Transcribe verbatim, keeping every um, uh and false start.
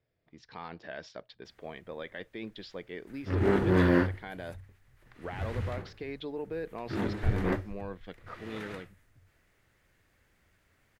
these contests up to this point, but like I think just like at least a little bit to kind of rattle the Bucks cage a little bit, and also just kind of make more of a cleaner like